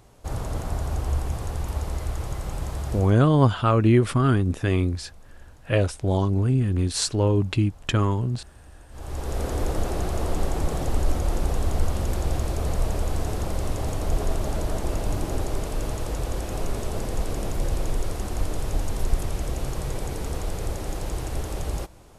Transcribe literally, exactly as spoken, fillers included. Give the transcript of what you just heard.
"Well, how do you find things?" asked Longley in his slow, deep tones.